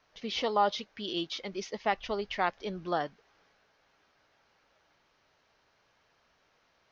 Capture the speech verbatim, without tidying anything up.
physiologic pH and is effectually trapped in blood.